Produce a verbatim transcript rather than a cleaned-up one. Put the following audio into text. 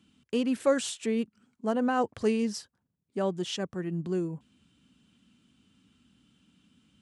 eighty-first Street. Let him out, please, yelled the shepherd in blue.